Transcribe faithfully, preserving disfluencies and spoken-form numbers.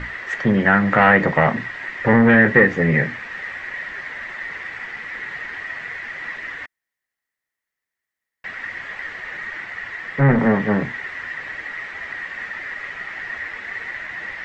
月に何回とか、どのぐらいのペースで見る？うんうんうん。